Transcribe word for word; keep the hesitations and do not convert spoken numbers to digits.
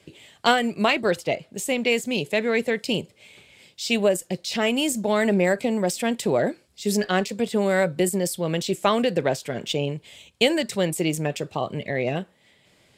On my birthday, the same day as me, February thirteenth, she was a Chinese-born American restaurateur. She was an entrepreneur, a businesswoman. She founded the restaurant chain in the Twin Cities metropolitan area.